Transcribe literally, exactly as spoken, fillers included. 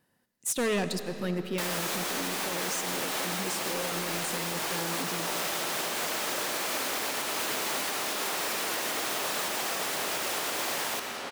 started out just by playing the piano and accompanying the chorus in high school, and then sang with them and did